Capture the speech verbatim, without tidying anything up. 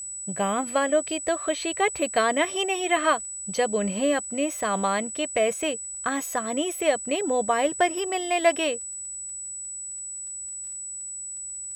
गाँव वालों की तो खुशी का ठिकाना ही नहीं रहा जब उन्हें अपने सामान के पैसे आसानी से अपने मोबाइल पर ही मिलने लगे।